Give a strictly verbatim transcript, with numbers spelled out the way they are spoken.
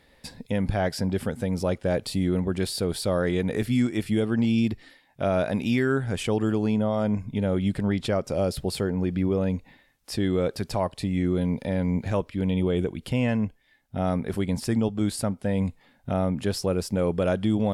impacts and different things like that to you. And we're just so sorry. And if you, if you ever need uh, an ear, a shoulder to lean on, you know, you can reach out to us. We'll certainly be willing to, uh, to talk to you and, and help you in any way that we can. Um, if we can signal boost something, um, just let us know. But I do want